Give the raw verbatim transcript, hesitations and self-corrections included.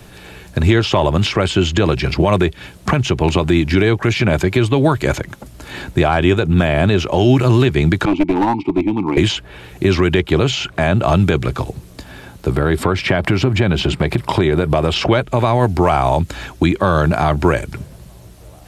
And here Solomon stresses diligence. One of the principles of the Judeo-Christian ethic is the work ethic. The idea that man is owed a living because he belongs to the human race is ridiculous and unbiblical. The very first chapters of Genesis make it clear that by the sweat of our brow we earn our bread.